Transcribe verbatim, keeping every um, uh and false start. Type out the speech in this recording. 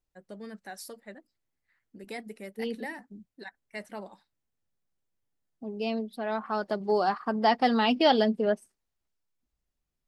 الطابونة بتاع الصبح ده، بجد كانت ايه أكلة. لا كانت روعة. جامد بصراحة. طب حد اكل معاكي ولا انتي بس؟